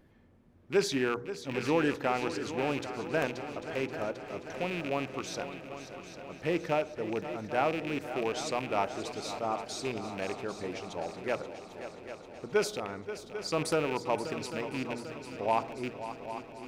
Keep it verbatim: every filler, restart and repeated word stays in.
This year, a majority of Congress is willing to prevent a pay cut of twenty-one percent, a pay cut that would undoubtedly force some doctors to stop seeing Medicare patients altogether. But this time, some Senate Republicans may even block a